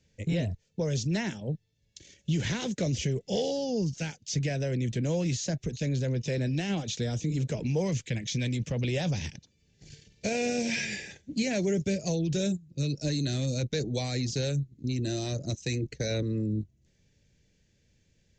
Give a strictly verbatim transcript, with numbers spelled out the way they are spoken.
Yeah. Whereas now, you have gone through all that together and you've done all your separate things and everything. And now, actually, I think you've got more of a connection than you probably ever had. Uh, yeah, we're a bit older, uh, you know, a bit wiser. You know, I, I think, um,